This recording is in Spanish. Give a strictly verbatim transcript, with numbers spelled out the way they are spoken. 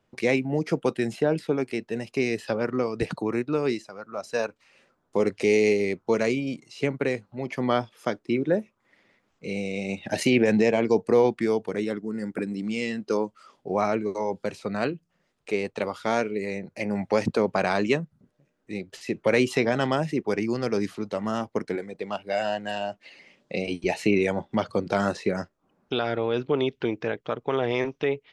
que hay mucho potencial, solo que tenés que saberlo, descubrirlo y saberlo hacer, porque por ahí siempre es mucho más factible eh, así vender algo propio, por ahí algún emprendimiento o algo personal, que trabajar en, en un puesto para alguien. Y, si, por ahí se gana más y por ahí uno lo disfruta más porque le mete más ganas eh, y así, digamos, más constancia. Claro, es bonito interactuar con la gente